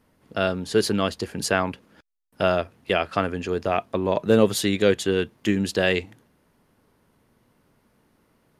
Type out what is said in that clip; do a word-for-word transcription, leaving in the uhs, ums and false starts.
Um, so it's a nice different sound. Uh, yeah, I kind of enjoyed that a lot. Then obviously you go to Doomsday.